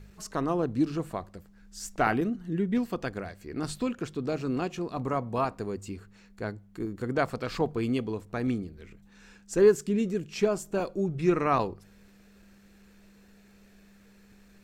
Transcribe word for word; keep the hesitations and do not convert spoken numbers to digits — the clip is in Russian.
С канала «Биржа фактов». Сталин любил фотографии настолько, что даже начал обрабатывать их, как, когда фотошопа и не было в помине даже. Советский лидер часто убирал